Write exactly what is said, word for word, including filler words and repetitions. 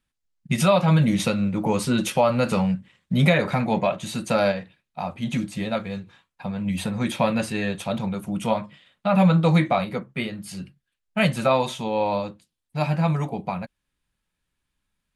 你知道他们女生如果是穿那种，你应该有看过吧？就是在啊啤酒节那边，他们女生会穿那些传统的服装，那他们都会绑一个辫子。那你知道说，那他他们如果绑那